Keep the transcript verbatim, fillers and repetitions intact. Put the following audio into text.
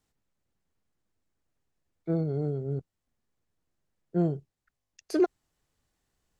うんうんうん。うん。つま